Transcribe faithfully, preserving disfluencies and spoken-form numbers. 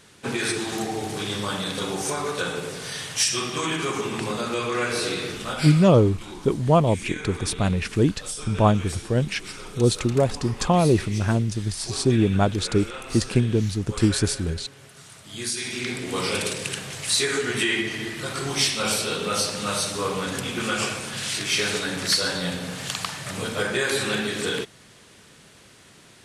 Без глубокого понимания того факта, что только в многообразии наших... We know that one object of the Spanish fleet, combined with the French, was to wrest entirely from the hands of His Sicilian Majesty his kingdoms of the two Sicilies. Языки уважать всех людей, как и учит нас, нас, нас главная книга наша, Священное Писание, мы обязаны это